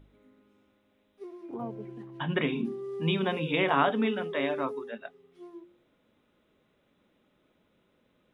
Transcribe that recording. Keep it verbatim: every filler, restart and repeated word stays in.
ಅಂದ್ರೆ ನೀವು ನನಗೆ ಹೇಳಾದ್ಮೇಲೆ ನಾನು ತಯಾರಾಗೋದಲ್ಲ.